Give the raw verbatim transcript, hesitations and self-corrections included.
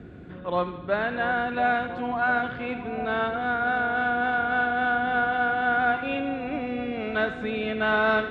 ربنا لا تؤاخذنا إن نسينا